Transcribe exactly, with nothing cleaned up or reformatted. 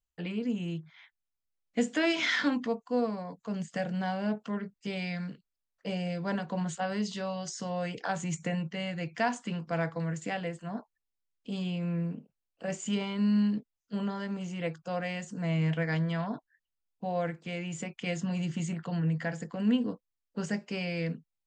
salir y estoy un poco consternada porque, eh, bueno, como sabes, yo soy asistente de casting para comerciales, ¿no? Y mm, recién uno de mis directores me regañó porque dice que es muy difícil comunicarse conmigo, cosa que